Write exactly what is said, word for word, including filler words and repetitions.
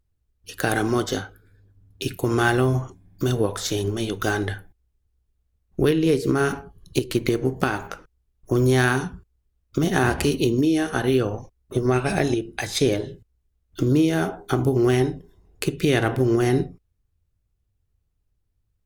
i Karamoja i kumalo me wok ceng me Uganda. Welyec ma i Kidebu Park onya me aki i mia aryo i mwaka alip acel mia abungwen ki pier abungwen